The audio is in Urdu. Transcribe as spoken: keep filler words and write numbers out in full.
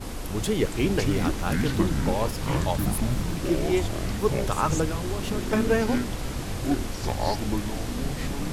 مجھے یقین نہیں آتا کہ تم باس کی آفس کے لیے وہ داغ لگا ہوا شرٹ پہن رہے ہو۔